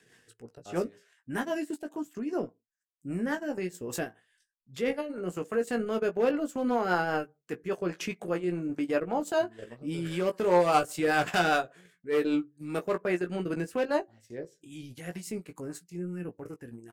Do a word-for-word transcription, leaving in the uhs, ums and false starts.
exportación. Nada de eso está construido. Nada de eso. O sea, llegan, nos ofrecen nueve vuelos, uno a Tepiojo el Chico ahí en Villahermosa, Villahermosa y otro hacia el mejor país del mundo, Venezuela. Así es. Y ya dicen que con eso tienen un aeropuerto terminado.